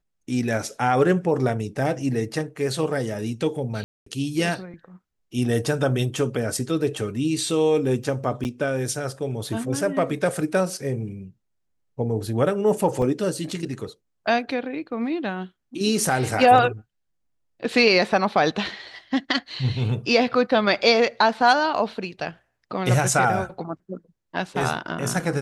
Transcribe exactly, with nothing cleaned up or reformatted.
y las abren por la mitad y le echan queso ralladito con Qué mantequilla rico. y le echan también cho- pedacitos de chorizo, le echan papita de esas como si fuesen Ay, papitas fritas en, como si fueran unos fosforitos así chiquiticos. ay, qué rico, mira. Y salsa. Yo, sí, esa no falta. Y escúchame, ¿eh, ¿asada o frita? ¿Cómo Es la prefieres o asada. cómo te- Es Asada. esa que Ah. te